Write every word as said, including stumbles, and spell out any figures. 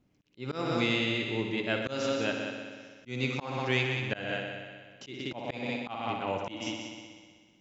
Even we would be averse to that unicorn drink that keep popping up in our feeds.